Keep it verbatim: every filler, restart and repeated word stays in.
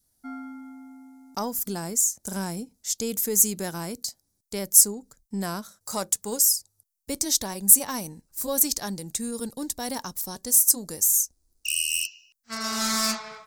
Auf Gleis drei steht für Sie bereit der Zug nach Cottbus. Bitte steigen Sie ein. Vorsicht an den Türen und bei der Abfahrt des Zuges.